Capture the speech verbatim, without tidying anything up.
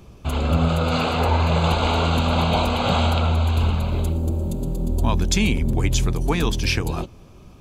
While the team waits for the whales to show up,